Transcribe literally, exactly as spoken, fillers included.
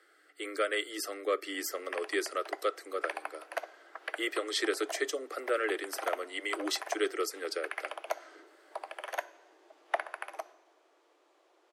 인간의 이성과 비이성은 어디에서나 똑같은 것 아닌가. 이 병실에서 최종 판단을 내린 사람은 이미 오십 줄에 들어선 여자였다.